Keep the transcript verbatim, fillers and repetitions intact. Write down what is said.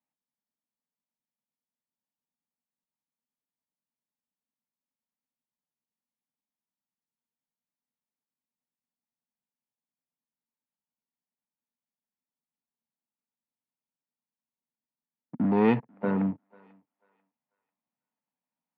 Ne, ähm